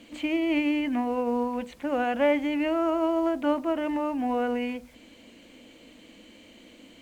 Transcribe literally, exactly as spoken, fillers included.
Чиночка развел доброму моли.